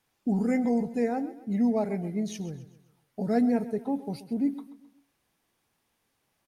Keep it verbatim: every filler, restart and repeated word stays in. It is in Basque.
Hurrengo urtean hirugarren egin zuen, orain arteko posturik onenagatik.